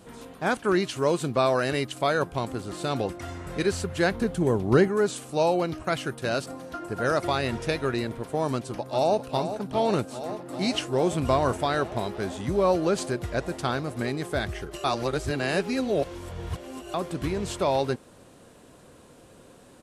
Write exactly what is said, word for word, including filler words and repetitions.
After each Rosenbauer N H fire pump is assembled, it is subjected to a rigorous flow and pressure test to verify integrity and performance of all pump components. Each Rosenbauer fire pump is U L listed at the time of manufacture. Let us in add the allowed to be installed in